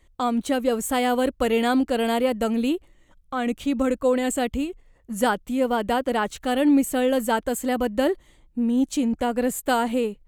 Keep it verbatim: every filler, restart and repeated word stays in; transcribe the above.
आमच्या व्यवसायावर परिणाम करणाऱ्या दंगली आणखी भडकवण्यासाठी जातीयवादात राजकारण मिसळलं जात असल्याबद्दल मी चिंताग्रस्त आहे.